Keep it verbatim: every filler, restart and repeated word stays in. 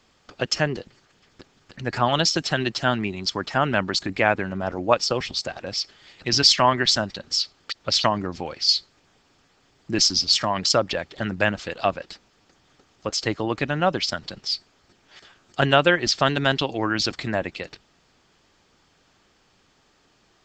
attended. The colonists attended town meetings where town members could gather no matter what social status is a stronger sentence, a stronger voice. This is a strong subject and the benefit of it. Let's take a look at another sentence. Another is Fundamental Orders of Connecticut.